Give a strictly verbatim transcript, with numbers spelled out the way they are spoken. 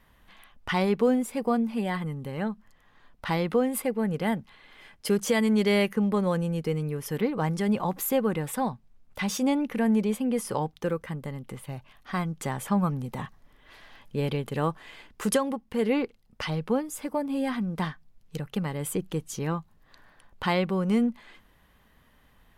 발본색원해야 하는데요. 발본색원이란 좋지 않은 일의 근본 원인이 되는 요소를 완전히 없애버려서 다시는 그런 일이 생길 수 없도록 한다는 뜻의 한자 성어입니다. 예를 들어 부정부패를 발본색원해야 한다 이렇게 말할 수 있겠지요. 발본은